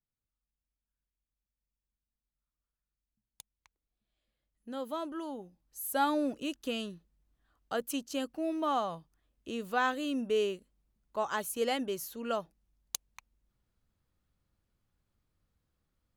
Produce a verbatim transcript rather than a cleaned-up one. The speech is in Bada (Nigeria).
Novembro são e quem oti tchekumo ivarimbe ko asielembe sulo.